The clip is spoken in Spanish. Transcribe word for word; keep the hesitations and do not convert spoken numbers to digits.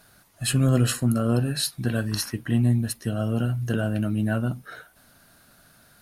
Es uno de los fundadores de la disciplina investigadora de la denominada